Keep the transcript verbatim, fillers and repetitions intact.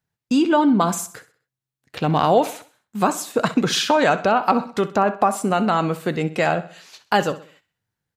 Elon Musk, Klammer auf, was für ein bescheuerter, aber total passender Name für den Kerl. Also,